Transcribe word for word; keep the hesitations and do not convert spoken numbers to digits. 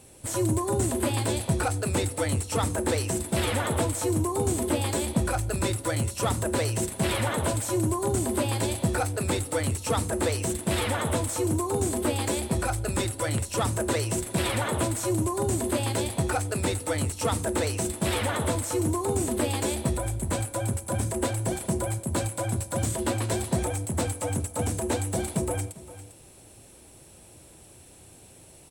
You move, damn it. Cut the mid-range, drop the bass. Why don't you move, damn it? Cut the mid-range, drop the bass. Why don't you move, damn it? Cut the mid-range, drop the bass. Why don't you move, damn it? Cut the mid-range, drop the bass. Why don't you move, damn it? Cut the mid-range, drop the bass. Why don't you move, damn it?